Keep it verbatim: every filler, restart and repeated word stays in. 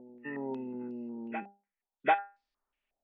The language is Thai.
อืม ได้ได้